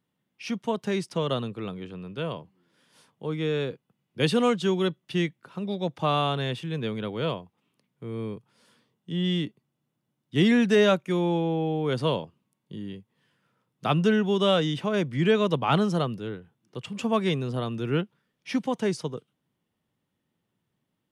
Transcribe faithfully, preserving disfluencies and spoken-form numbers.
슈퍼테이스터라는 글 남겨주셨는데요. 어 이게 내셔널 지오그래픽 한국어판에 실린 내용이라고요. 그 이 예일 대학교에서 이 남들보다 이 혀에 미뢰가 더 많은 사람들, 더 촘촘하게 있는 사람들을 슈퍼테이스터들